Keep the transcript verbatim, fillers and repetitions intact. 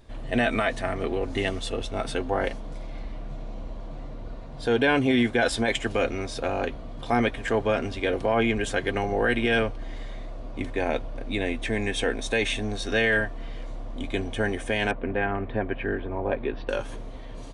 And at nighttime it will dim so it's not so bright. So down here you've got some extra buttons, uh, climate control buttons. You got a volume just like a normal radio. You've got, you know, you turn to certain stations there. You can turn your fan up and down, temperatures and all that good stuff.